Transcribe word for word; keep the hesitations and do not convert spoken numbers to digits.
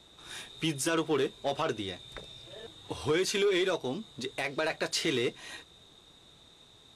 পিৎজার উপরে অফার দিয়ে। হয়েছিল এই রকম যে একবার একটা ছেলে